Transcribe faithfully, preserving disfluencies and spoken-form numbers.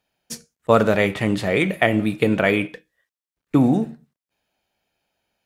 for the right hand side, and we can write two